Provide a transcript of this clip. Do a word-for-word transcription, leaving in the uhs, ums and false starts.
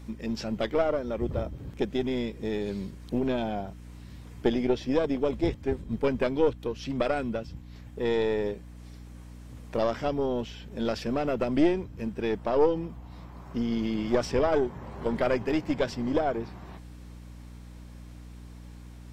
En Santa Clara, en la ruta que tiene eh, una peligrosidad igual que este, un puente angosto, sin barandas. Eh, trabajamos en la semana también entre Pavón y, y Aceval con características similares.